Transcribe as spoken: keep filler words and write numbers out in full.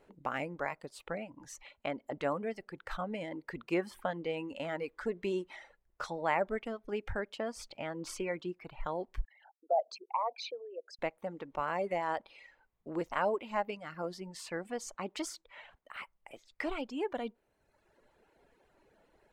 buying Brackett Springs. And a donor that could come in, could give funding, and it could be collaboratively purchased, and C R D could help. But to actually expect them to buy that without having a housing service, I just, I, it's a good idea, but I